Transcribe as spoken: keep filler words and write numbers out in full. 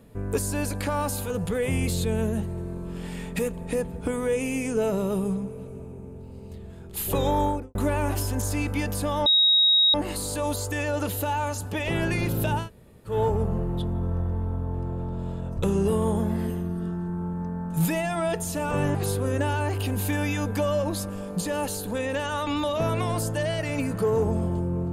This is a cause for celebration. Hip hip hooray love. Photographs and sepia tone, so still the fire's barely fire cold. Alone, there are times when I can feel your ghost, just when I'm almost letting you go.